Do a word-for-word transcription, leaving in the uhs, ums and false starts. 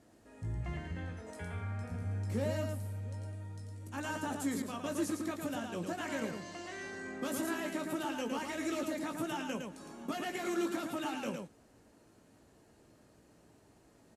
كيف ጠላታችሁ ይስማ በዚህ ስከፍላለሁ ተናገሩ በስራዬ ከፍላለሁ በአገልግሎቴ ከፍላለሁ በነገር ሁሉ ከፍላለሁ